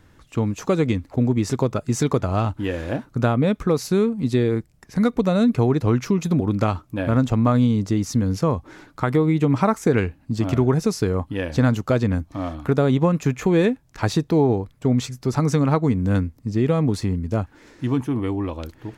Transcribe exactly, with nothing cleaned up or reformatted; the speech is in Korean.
좀 추가적인 공급이 있을 거다, 있을 거다. 예. 그 다음에 플러스 이제 생각보다는 겨울이 덜 추울지도 모른다라는 네. 전망이 이제 있으면서 가격이 좀 하락세를 이제 기록을 했었어요. 예. 지난주까지는. 어. 그러다가 이번 주 초에 다시 또 조금씩 또 상승을 하고 있는 이제 이러한 모습입니다. 이번 주는 왜 올라가요 또?